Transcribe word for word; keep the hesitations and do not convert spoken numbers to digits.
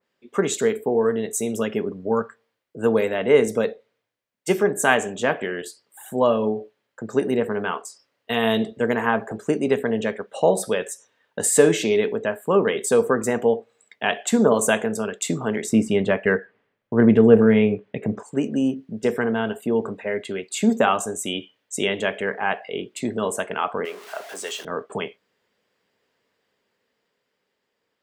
pretty straightforward, and it seems like it would work the way that is, but different size injectors flow completely different amounts, and they're going to have completely different injector pulse widths associated with that flow rate. So for example, at two milliseconds on a two hundred C C injector, we're going to be delivering a completely different amount of fuel compared to a two thousand C C injector at a two millisecond operating uh, position or point.